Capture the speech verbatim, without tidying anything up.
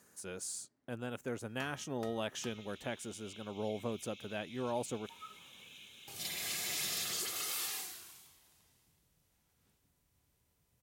Texas, and then if there's a national election where Texas is going to roll votes up to that, you're also re-